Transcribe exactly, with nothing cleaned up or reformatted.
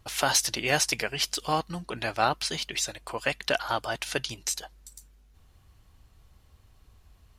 verfasste die erste Gerichtsordnung und erwarb sich durch seine korrekte Arbeit Verdienste.